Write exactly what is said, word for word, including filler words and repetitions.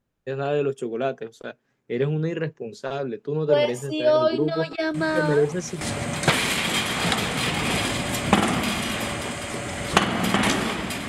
Es nada de los chocolates, o sea, eres una irresponsable, tú no te Pues mereces si estar en el hoy no grupo, te llamas. mereces...